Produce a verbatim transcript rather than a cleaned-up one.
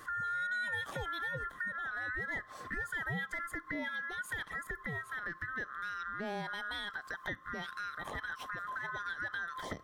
คนที่เขาบอกว่าพี่แบบพี่สาวได้จำสกุลว่าสาวทั้งสกุลสาวเป็นแบบนี้แย่มากๆจะเอาแย่อีกนะคะ